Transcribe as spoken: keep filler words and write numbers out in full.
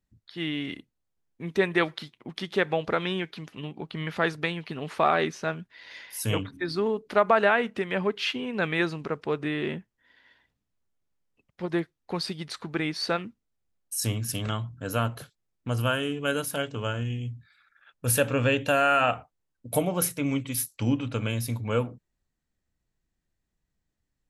que entender o que, o que que é bom pra mim, o que, não- o que me faz bem, o que não faz, sabe? Eu Sim. preciso trabalhar e ter minha rotina mesmo pra poder poder conseguir descobrir isso, sabe? Sim, sim, não. Exato. Mas vai, vai dar certo, vai. Você aproveita. Como você tem muito estudo também, assim como eu,